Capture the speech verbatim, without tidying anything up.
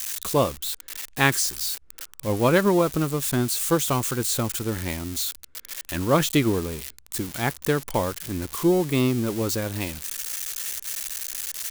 clubs, axes, or whatever weapon of offense first offered itself to their hands, and rushed eagerly to act their part in the cruel game that was at hand.